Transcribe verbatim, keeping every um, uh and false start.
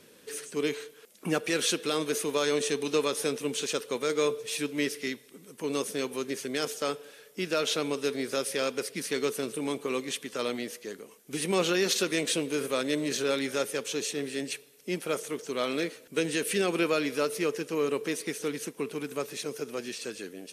w których na pierwszy plan wysuwają się budowa centrum przesiadkowego, śródmiejskiej północnej obwodnicy miasta i dalsza modernizacja Beskidzkiego Centrum Onkologii Szpitala Miejskiego. Być może jeszcze większym wyzwaniem niż realizacja przedsięwzięć infrastrukturalnych będzie finał rywalizacji o tytuł Europejskiej Stolicy Kultury dwa tysiące dwudziestej dziewiątej.